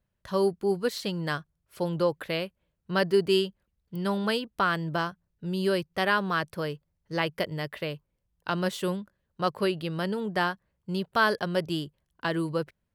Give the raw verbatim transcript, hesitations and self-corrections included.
ꯊꯧꯄꯨꯕꯁꯤꯡꯅ ꯐꯣꯡꯗꯣꯛꯈ꯭ꯔꯦ ꯃꯗꯨꯗꯤ ꯅꯣꯡꯃꯩ ꯄꯥꯟꯕ ꯃꯤꯑꯣꯏ ꯇꯔꯥꯃꯥꯊꯣꯢ ꯂꯥꯏꯀꯠꯅꯈ꯭ꯔꯦ ꯑꯃꯁꯨꯡ ꯃꯈꯣꯏꯒꯤ ꯃꯅꯨꯡꯗ ꯅꯤꯄꯥꯜ ꯑꯃꯗꯤ ꯑꯔꯨꯕ